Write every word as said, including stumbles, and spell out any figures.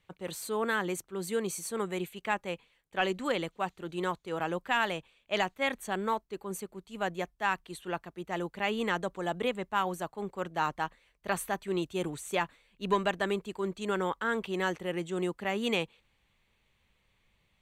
persona. Le esplosioni si sono verificate tra le due e le quattro di notte ora locale. È la terza notte consecutiva di attacchi sulla capitale ucraina dopo la breve pausa concordata tra Stati Uniti e Russia. I bombardamenti continuano anche in altre regioni ucraine.